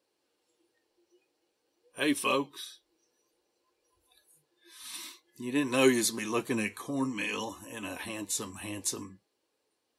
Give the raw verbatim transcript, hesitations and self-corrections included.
Hey folks, you didn't know you was going to be looking at cornmeal in a handsome, handsome